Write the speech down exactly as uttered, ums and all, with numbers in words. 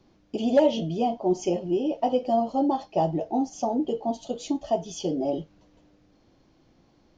Village bien conservé avec un remarquable ensemble de constructions traditionnelles.